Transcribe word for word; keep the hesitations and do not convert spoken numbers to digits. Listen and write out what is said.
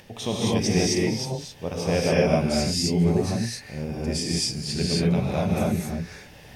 Ook zo'n investering, waar zij dan C E O van is. Het is een slimme met een brand.